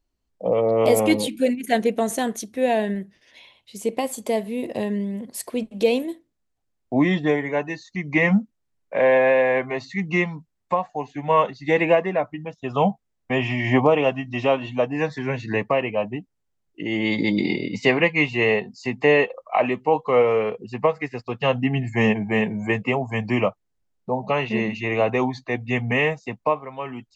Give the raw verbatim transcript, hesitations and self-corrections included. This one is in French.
Est-ce que Euh, tu connais, ça me fait penser un petit peu à, euh, je sais pas si tu as vu euh, Squid Game. oui, j'ai regardé Squid Game, euh, mais Squid Game, pas forcément. J'ai regardé la première saison, mais je, je vais regarder déjà la deuxième saison, je l'ai pas regardé. Et c'est vrai que j'ai, c'était à l'époque, euh, je pense que c'est sorti en deux mille vingt, vingt, vingt et un ou vingt-deux là. Donc quand j'ai, j'ai regardé où c'était bien, mais c'est pas vraiment le